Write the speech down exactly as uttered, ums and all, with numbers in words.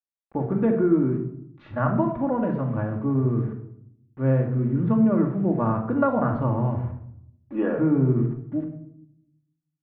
어, 근데 그, 지난번 토론에선가요? 그, 왜 그 윤석열 후보가 끝나고 나서 예. 그